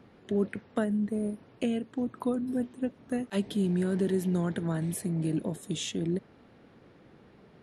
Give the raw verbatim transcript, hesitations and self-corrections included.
Pot बंद है, airport कौन बंद रखता है? I came here, there is not one single official